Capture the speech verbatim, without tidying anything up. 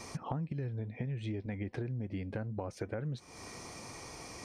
hangilerinin henüz yerine getirilmediğinden bahseder misin?